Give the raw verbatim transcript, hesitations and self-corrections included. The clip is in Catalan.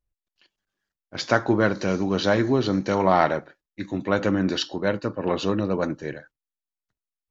Està coberta a dues aigües amb teula àrab i completament descoberta per la zona davantera.